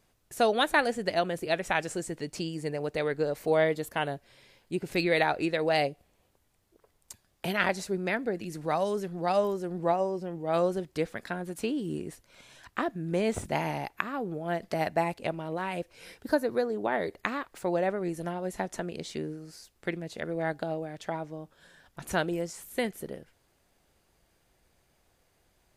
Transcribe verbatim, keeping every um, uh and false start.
So once I listed the ailments, the other side just listed the T's and then what they were good for. Just kind of, you could figure it out either way. And I just remember these rows and rows and rows and rows of different kinds of teas. I miss that. I want that back in my life because it really worked. I, for whatever reason, I always have tummy issues pretty much everywhere I go, where I travel. My tummy is sensitive.